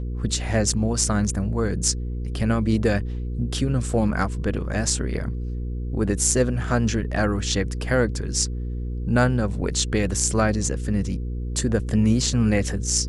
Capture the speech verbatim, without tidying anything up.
which has more signs than words. It cannot be the cuneiform alphabet of Assyria, with its seven hundred arrow-shaped characters, none of which bear the slightest affinity to the Phoenician letters.